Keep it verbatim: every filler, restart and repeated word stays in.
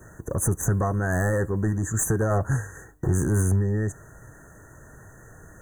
a co třeba ne, jakoby když už teda zmiňuješ